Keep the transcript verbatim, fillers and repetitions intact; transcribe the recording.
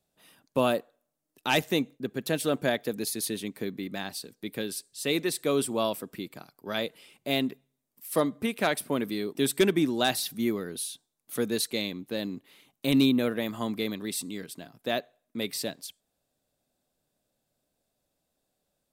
But I think the potential impact of this decision could be massive because say this goes well for Peacock, right? And from Peacock's point of view, there's going to be less viewers for this game than any Notre Dame home game in recent years now. That makes sense.